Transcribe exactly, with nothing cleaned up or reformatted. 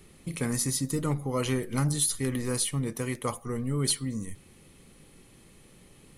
La nécessité d'encourager l'industrialisation des territoires coloniaux est soulignée.